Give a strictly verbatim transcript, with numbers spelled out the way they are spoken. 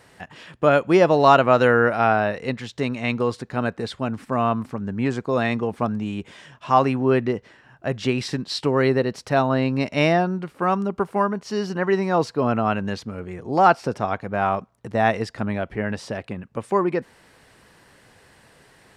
But we have a lot of other uh, interesting angles to come at this one from, from the musical angle, from the Hollywood adjacent story that it's telling, and from the performances and everything else going on in this movie. Lots to talk about. That is coming up here in a second. Before we get